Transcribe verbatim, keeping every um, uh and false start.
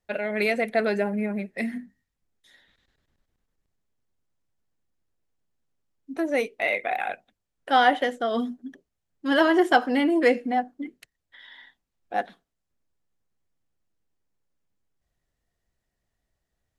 और बढ़िया सेटल हो जाऊंगी वहीं पे। तो सही रहेगा यार। काश ऐसा हो, मतलब मुझे सपने नहीं देखने अपने। पर